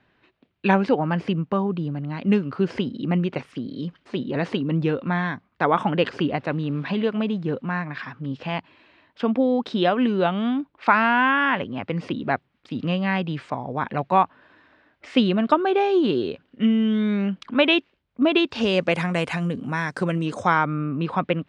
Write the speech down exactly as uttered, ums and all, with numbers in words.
เรารู้สึกว่ามันซิมเปิลดีมันง่ายหนึ่งคือสีมันมีแต่สีสีและสีมันเยอะมากแต่ว่าของเด็กสีอาจจะมีให้เลือกไม่ได้เยอะมากนะคะมีแค่ชมพูเขียวเหลืองฟ้าอะไรเงี้ยเป็นสีแบบสีง่ายๆดีฟอลต์อะแล้วก็สีมันก็ไม่ได้อืมไม่ได้ไม่ได้เทไปทางใดทางหนึ่งมากคือมันมีความมีความเป็น